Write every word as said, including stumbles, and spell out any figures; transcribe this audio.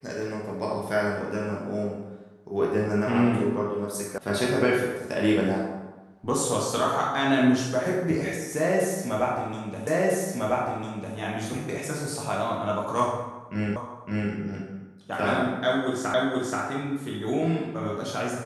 قدرنا نطبّقها فعلًا وقدرنا نقوم، وقدرنا ننام على إمم. طول برضه نفس الك فأنا شايفها perfect تقريبًا يعني. بُص، هو الصراحة أنا مش باحب إحساس ما بعد النوم ده، إحساس ما بعد النوم ده، يعني مش باحب إحساس الصحيان، أنا باكرهه. إمم، إمم، إمم، يعني أنا فاهمك. أول ساع أول ساعتين في اليوم ما بابقاش عايز